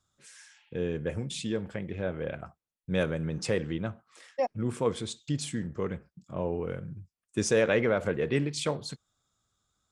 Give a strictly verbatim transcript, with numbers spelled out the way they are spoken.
øh, hvad hun siger omkring det her at være, med at være en mental vinder. Ja. Nu får vi så dit syn på det, og øh, det sagde Rikke i hvert fald, ja, det er lidt sjovt, så